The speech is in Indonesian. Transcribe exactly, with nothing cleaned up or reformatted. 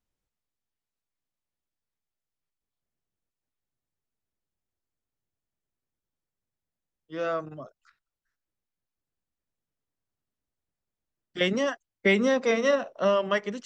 Ya, ma- kayaknya kayaknya kayaknya eh, Mike itu